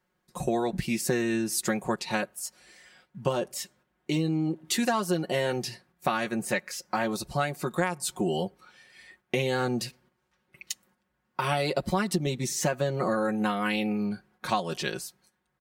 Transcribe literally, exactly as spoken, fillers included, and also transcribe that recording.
choral pieces, string quartets. But in two thousand five and six, I was applying for grad school, and I applied to maybe seven or nine colleges.